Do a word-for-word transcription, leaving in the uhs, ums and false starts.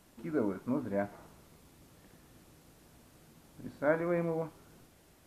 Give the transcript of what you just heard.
скидывают, но зря. Присаливаем его.